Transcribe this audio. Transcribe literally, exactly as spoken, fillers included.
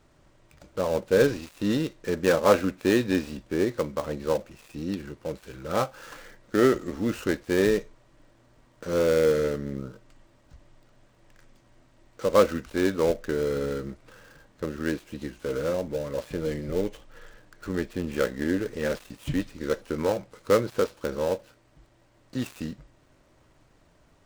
parenthèse ici, et bien rajouter des I P, comme par exemple ici, je vais prendre celle-là, que vous souhaitez euh, rajouter, donc, euh, comme je vous l'ai expliqué tout à l'heure. Bon, alors s'il y en a une autre, vous mettez une virgule, et ainsi de suite, exactement comme ça se présente ici.